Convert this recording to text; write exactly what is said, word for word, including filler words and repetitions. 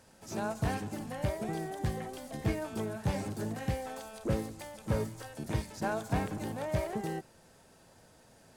So happiness, give me a happiness. So happiness.